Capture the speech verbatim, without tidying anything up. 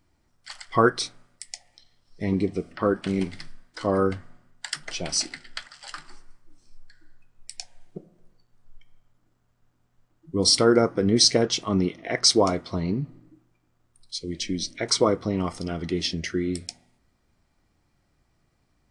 part and give the part name car chassis. We'll start up a new sketch on the X Y plane. So we choose X Y plane off the navigation tree.